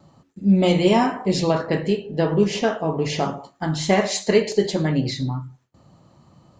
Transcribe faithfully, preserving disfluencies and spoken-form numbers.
Medea és l'arquetip de bruixa o bruixot, amb certs trets de xamanisme.